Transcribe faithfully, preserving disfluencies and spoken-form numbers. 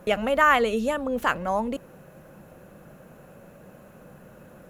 ยังไม่ได้เลยไอ้เหี้ยมึงสั่งน้องดิ